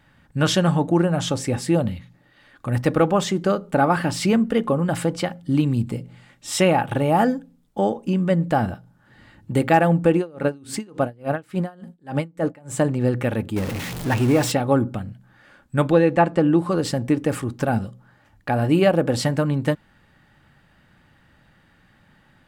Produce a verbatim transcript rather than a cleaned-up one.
No se nos ocurren asociaciones. Con este propósito, trabaja siempre con una fecha límite, sea real o inventada. De cara a un periodo reducido para llegar al final, la mente alcanza el nivel que requiere. Las ideas se agolpan. No puedes darte el lujo de sentirte frustrado. Cada día representa un intento